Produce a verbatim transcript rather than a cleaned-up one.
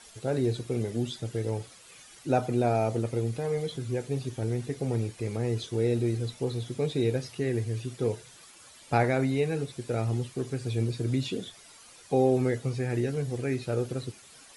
Total, y eso pues me gusta, pero la, la, la pregunta a mí me surgía principalmente como en el tema de sueldo y esas cosas. ¿Tú consideras que el ejército paga bien a los que trabajamos por prestación de servicios? ¿O me aconsejarías mejor revisar otras opciones?